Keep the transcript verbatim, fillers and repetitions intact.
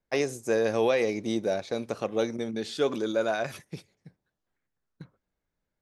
عايز هواية جديدة عشان تخرجني من الشغل اللي انا قاعد فيه.